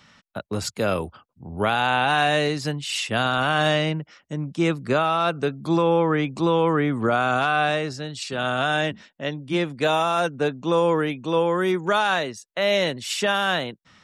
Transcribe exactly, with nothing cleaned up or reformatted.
Uh, let's go. Rise and shine and give God the glory, glory. Rise and shine and give God the glory, glory. Rise and shine.